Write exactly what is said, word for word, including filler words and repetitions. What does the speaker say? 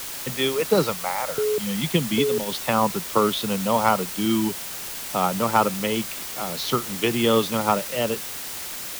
do, it doesn't matter. You know, you can be the most talented person and know how to do, uh, know how to make uh, certain videos, know how to edit